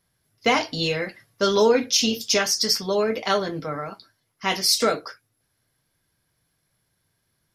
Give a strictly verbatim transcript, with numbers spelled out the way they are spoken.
That year, the Lord Chief Justice Lord Ellenborough had a stroke.